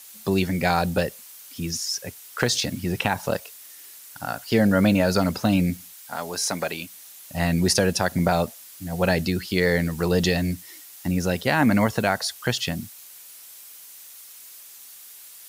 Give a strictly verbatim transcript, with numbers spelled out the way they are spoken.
believe in God, but he's a Christian. He's a Catholic. Uh, here in Romania, I was on a plane uh, with somebody, and we started talking about, you know, what I do here and religion. And he's like, yeah, I'm an Orthodox Christian.